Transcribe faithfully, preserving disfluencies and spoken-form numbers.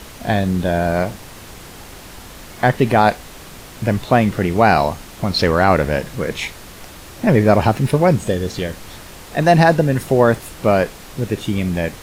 and uh, actually got them playing pretty well once they were out of it, which yeah, maybe that'll happen for Wednesday this year. And then had them in fourth, but with a team that